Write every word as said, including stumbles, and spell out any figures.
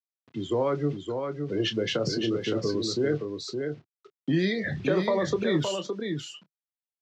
episódio, episódio, pra gente deixar a segunda-feira pra você, pra você. E quero, e falar, sobre quero falar sobre isso.